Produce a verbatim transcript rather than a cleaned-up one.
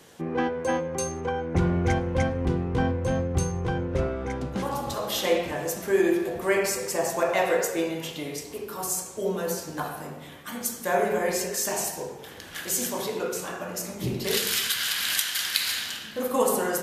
Top Shaker has proved a great success wherever it's been introduced. It costs almost nothing and it's very, very successful. This is what it looks like when it's completed. But of course there is